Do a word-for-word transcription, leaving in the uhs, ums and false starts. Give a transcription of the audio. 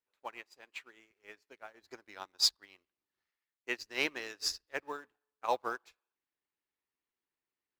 twentieth century is the guy who's going to be on the screen. His name is Edward Albert